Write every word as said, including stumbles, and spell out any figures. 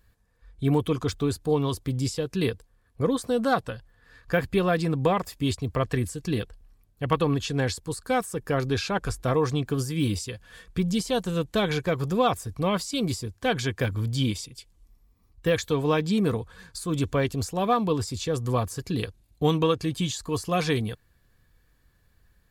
Ему только что исполнилось пятьдесят лет. Грустная дата. Как пел один бард в песне про тридцать лет. А потом начинаешь спускаться, каждый шаг осторожненько взвейся. пятьдесят это так же, как в двадцать, ну а в семьдесят так же, как в десять. Так что Владимиру, судя по этим словам, было сейчас двадцать лет. Он был атлетического сложения.